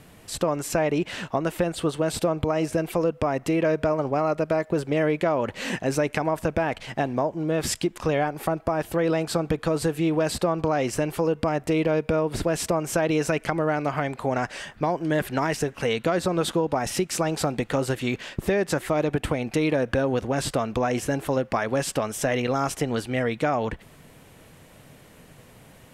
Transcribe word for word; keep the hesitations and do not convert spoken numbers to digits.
on Sadie. On the fence was West on Blaze, then followed by Dido Bell, and well at the back was Marigold as they come off the back. And Molten Murph skip clear out in front by three lengths on Because of You, West on Blaze, then followed by Dido Bell, West on Sadie as they come around the home corner. Molten Murph nice and clear, goes on to score by six lengths on Because of You. Third's a photo between Dido Bell with West on Blaze, then followed by West on Sadie. Last in was Marigold.